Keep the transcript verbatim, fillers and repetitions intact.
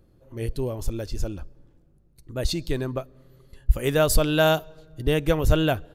mai hitowa masallaci sallah ba shi kenan ba fa idza salla idan ya gama sallah